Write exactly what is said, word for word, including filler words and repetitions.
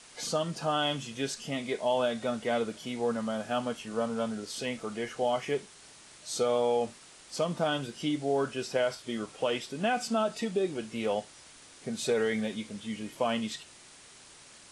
sometimes you just can't get all that gunk out of the keyboard no matter how much you run it under the sink or dishwash it. So sometimes the keyboard just has to be replaced, and that's not too big of a deal considering that you can usually find these